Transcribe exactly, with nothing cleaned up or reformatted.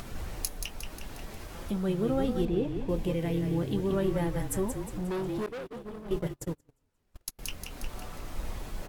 ĩmwe igũrũ wa igĩrĩ kuongerera ĩmwe igũrũ wa ithathatũ na igĩrĩ igũrũ wa ithatũ.